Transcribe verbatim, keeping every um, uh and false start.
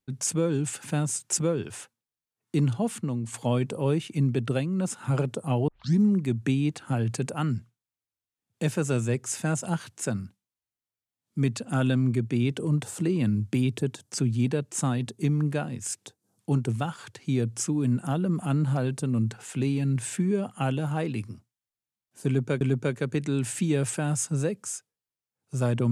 zwölf, Vers zwölf. In Hoffnung freut euch, in Bedrängnis harrt aus, im Gebet haltet an. Epheser sechs, Vers achtzehn. Mit allem Gebet und Flehen betet zu jeder Zeit im Geist und wacht hierzu in allem Anhalten und Flehen für alle Heiligen. Philipper, Philipper Kapitel vier, Vers sechs. Seid um